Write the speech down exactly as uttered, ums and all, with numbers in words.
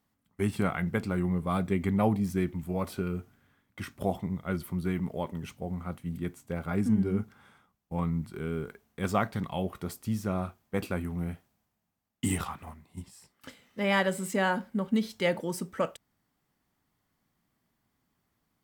welcher ein Bettlerjunge war, der genau dieselben Worte gesprochen, also vom selben Orten gesprochen hat, wie jetzt der Reisende. Mhm. Und äh, er sagt dann auch, dass dieser Bettlerjunge Eranon hieß. Naja, das ist ja noch nicht der große Plot.